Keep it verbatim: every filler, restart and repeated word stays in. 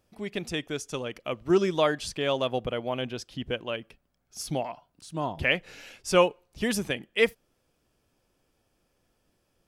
We can take this to like a really large scale level, but I want to just keep it like small. Small. Okay. So here's the thing. If